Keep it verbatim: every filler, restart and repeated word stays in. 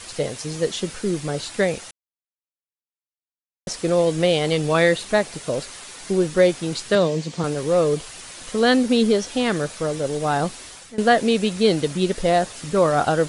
circumstances that should prove my strength. I asked an old man in wire spectacles, who was breaking stones upon the road, to lend me his hammer for a little while, and let me begin to beat a path to Dora out of